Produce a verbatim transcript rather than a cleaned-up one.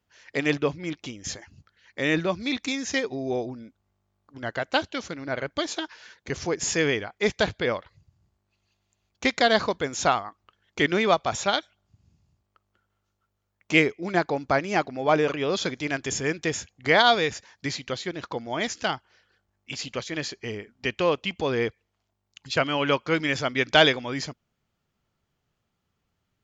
en el dos mil quince. En el dos mil quince hubo un, una catástrofe en una represa que fue severa. Esta es peor. ¿Qué carajo pensaban? ¿Que no iba a pasar? ¿Que una compañía como Vale Río doce, que tiene antecedentes graves de situaciones como esta, y situaciones eh, de todo tipo de, llamémoslo, crímenes ambientales, como dicen,